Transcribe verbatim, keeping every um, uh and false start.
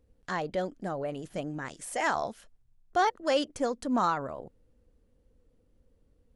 I don't know anything myself, but wait till tomorrow.